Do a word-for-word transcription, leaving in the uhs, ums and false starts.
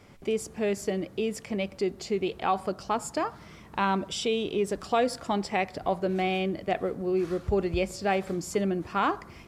This person is connected to the Alpha cluster. Um, she is a close contact of the man that re- we reported yesterday from Cinnamon Park,